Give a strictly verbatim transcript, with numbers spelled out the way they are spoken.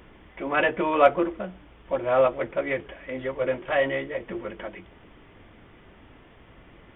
Tomare tuvo la culpa por dejar la puerta abierta. Ellos pueden entrar en ella y tú puedes estar aquí.